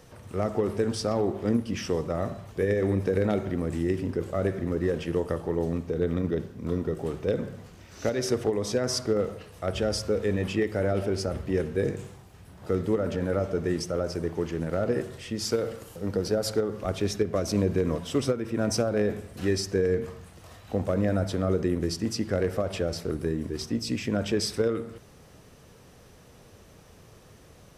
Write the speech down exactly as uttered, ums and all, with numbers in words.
la Colterm sau în Chișoda, pe un teren al primăriei, fiindcă are primăria Giroc acolo un teren lângă, lângă Colterm, care să folosească această energie care altfel s-ar pierde, căldura generată de instalație de cogenerare, și să încălzească aceste bazine de not. Sursa de finanțare este Compania Națională de Investiții, care face astfel de investiții și în acest fel